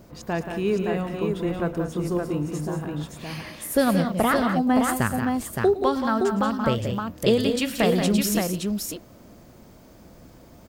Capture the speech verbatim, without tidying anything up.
Está aqui, né? Um bom dia para todos os ouvintes, tá? Sami, para começar, o burnout materno, ele difere de um